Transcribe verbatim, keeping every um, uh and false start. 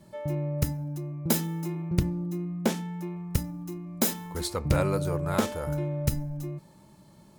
Questa bella giornata